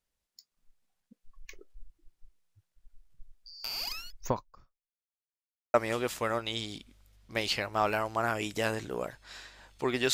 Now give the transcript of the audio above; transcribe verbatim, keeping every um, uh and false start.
Fuck. Amigos que fueron y me dijeron, me hablaron maravillas del lugar. Porque yo